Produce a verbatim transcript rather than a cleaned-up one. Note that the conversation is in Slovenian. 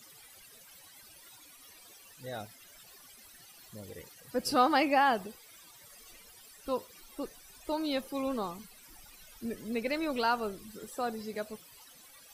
Yeah. Ne gre. Pač, oh my god. To, to, to mi je fuluno. Ne, ne gre mi v glavo, sorry, Žiga,